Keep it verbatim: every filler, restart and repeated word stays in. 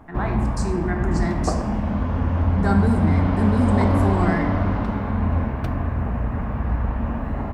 I like to represent the movement, the movement for